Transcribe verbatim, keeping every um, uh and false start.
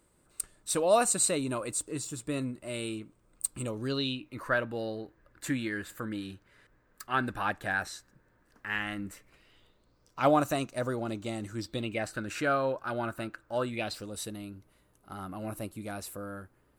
So all that's to say, you know, it's it's just been a, you know, really incredible two years for me on the podcast. And I want to thank everyone again who's been a guest on the show. I want to thank all you guys for listening. Um, I want to thank you guys for